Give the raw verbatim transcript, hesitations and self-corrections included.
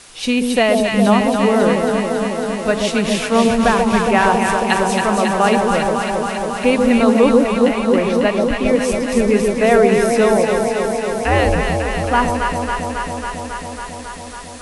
She said not a word, but she shrunk back aghast as from a viper, gave him a look of anguish that pierced to his very soul, and clasped